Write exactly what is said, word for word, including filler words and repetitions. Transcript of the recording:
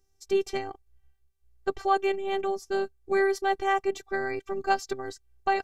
detail. The plugin handles the "Where is my package" query from customers by